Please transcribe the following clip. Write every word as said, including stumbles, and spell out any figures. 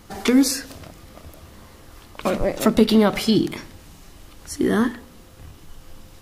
Wait, wait, for picking up heat. See that?